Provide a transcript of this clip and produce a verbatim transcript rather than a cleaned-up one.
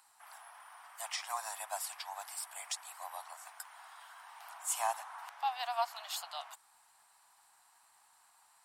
Znači, ljude treba se čuvati i sprečiti njihov odlazak. Sjada? Pa vjerovatno ništa dobro.